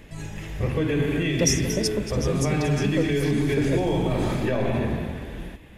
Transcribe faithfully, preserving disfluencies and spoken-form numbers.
Проходят книги под названием «Великое русское слово» Ялте.